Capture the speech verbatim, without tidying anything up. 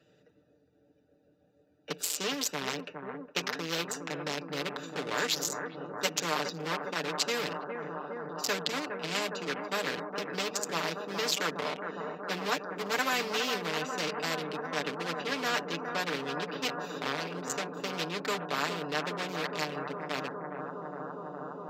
It seems like it creates a magnetic force that draws more clutter to it. So don't add to your clutter. It makes life miserable. And what, what do I mean when I say adding to clutter? Well, if you're not decluttering and you can't find something and you go buy another one, you're adding to clutter.